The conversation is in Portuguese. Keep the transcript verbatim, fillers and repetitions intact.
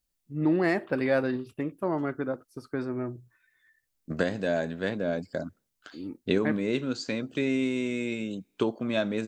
Não é, tá ligado? A gente tem que tomar mais cuidado com essas coisas mesmo. Verdade, verdade, cara. Eu É, mesmo sempre tô com minha mesa